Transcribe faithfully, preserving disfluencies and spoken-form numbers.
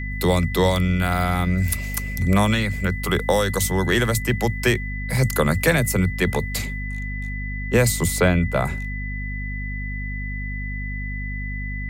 tuon tuon, ää, no niin, nyt tuli oikosulku. Ilves tiputti, hetkonen, kenet se nyt tiputti? Jessus sentää.